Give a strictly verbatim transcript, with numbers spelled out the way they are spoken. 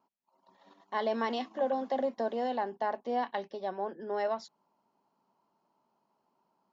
Alemania exploró un territorio de la Antártida al que llamó Nueva Suecia.